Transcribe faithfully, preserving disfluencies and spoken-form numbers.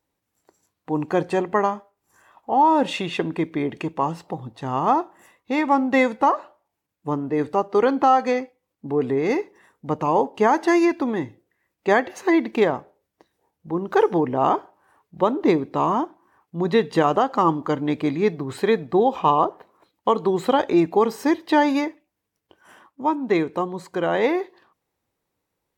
बुनकर चल पड़ा और शीशम के पेड़ के पास पहुंचा। हे वन देवता। वन देवता तुरंत आ गए। बोले, बताओ क्या चाहिए तुम्हें, क्या डिसाइड किया? बुनकर बोला, वन देवता, मुझे ज़्यादा काम करने के लिए दूसरे दो हाथ और दूसरा एक और सिर चाहिए। वन देवता मुस्कुराए